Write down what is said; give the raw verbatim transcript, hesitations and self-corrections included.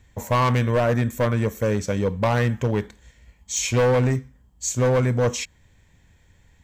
farming right in front of your face and you're buying to it slowly, slowly but